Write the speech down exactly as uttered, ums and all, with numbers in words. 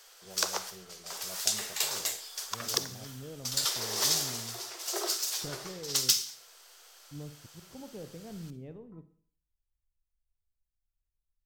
Ya le va a seguir la, la pánica a todos. Yo la muerte. Creo que no es como que le tengan miedo. Yo